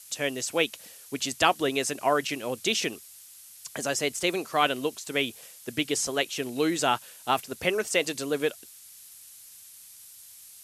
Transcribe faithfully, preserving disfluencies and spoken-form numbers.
turn this week, which is doubling as an Origin audition. As I said, Stephen Crichton looks to be the biggest selection loser after the Penrith Centre delivered